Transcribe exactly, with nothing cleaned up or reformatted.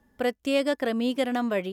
പ്രത്യേക ക്രമീകരണം വഴി